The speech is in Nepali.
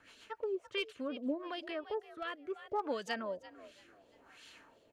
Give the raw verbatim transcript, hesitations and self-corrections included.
स्ट्रीट फूड मुम्बईको एउटा स्वादिष्ट भोजन हो।